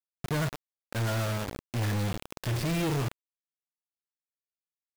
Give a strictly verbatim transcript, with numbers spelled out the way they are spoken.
يعني كثير